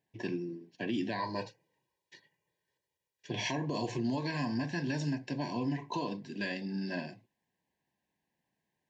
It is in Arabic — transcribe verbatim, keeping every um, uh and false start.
الفريق ده عامة في الحرب أو في المواجهة عامة لازم أتبع أوامر القائد، لأن